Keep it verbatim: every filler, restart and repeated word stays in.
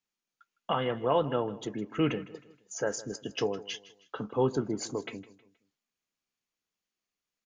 "I am well known to be prudent," says Mister George, composedly smoking.